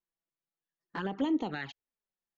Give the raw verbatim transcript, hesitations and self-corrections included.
A la planta baixa